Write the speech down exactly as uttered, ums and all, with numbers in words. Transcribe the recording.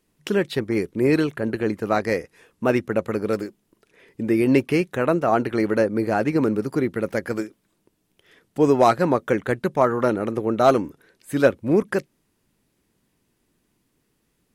பத்து லட்சம் பேர் நேரில் கண்டுகளித்ததாக மதிப்பிடப்படுகிறது. இந்த எண்ணிக்கை கடந்த ஆண்டுகளை விட மிக அதிகம் என்பது குறிப்பிடத்தக்கது. பொதுவாக மக்கள் கட்டுப்பாடுடன் நடந்து கொண்டாலும் சிலர் மூர்க்க